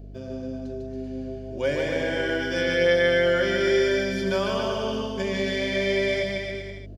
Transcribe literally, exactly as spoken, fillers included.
Where there is no pain.